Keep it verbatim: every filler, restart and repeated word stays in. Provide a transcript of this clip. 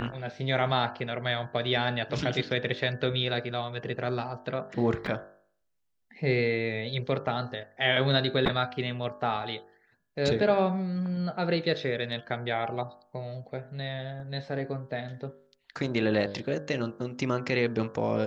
una signora macchina, ormai ha un po' di anni, ha toccato i suoi trecentomila chilometri tra l'altro. Urca. E, importante, è una di quelle macchine immortali. Eh, sì. Però mh, avrei piacere nel cambiarla, comunque, ne, ne sarei contento. Quindi l'elettrico, e te non, non ti mancherebbe un po'